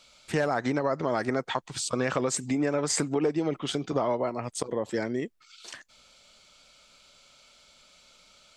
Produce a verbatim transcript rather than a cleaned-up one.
فيها العجينه، بعد ما العجينه تتحط في الصينيه خلاص اديني انا بس البوله دي، مالكوش انت دعوه بقى، انا هتصرف يعني.